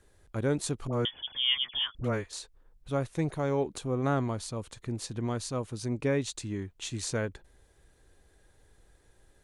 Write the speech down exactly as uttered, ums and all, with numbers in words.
I don't suppose place, but I think I ought to allow myself to consider myself as engaged to you, she said.